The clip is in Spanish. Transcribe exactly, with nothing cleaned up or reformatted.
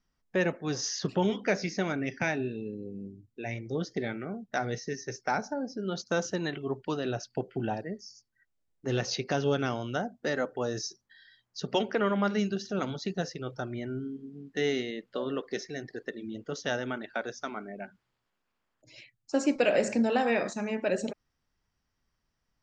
Pero pues supongo que así se maneja el, la industria, ¿no? A veces estás, a veces no estás en el grupo de las populares, de las chicas buena onda, pero pues supongo que no nomás la industria de la música, sino también de todo lo que es el entretenimiento se ha de manejar de esa manera. O sea, sí, pero es que no la veo. O sea, a mí me parece